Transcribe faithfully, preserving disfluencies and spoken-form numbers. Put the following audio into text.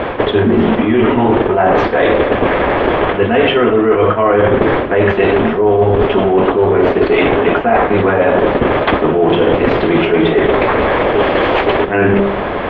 to this beautiful landscape. The nature of the River Corrib makes it draw towards Galway City, exactly where the water is to be treated. And